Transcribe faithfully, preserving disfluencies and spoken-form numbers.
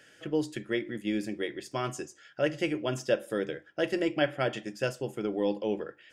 to great reviews and great responses. I like to take it one step further. I like to make my project accessible for the world over.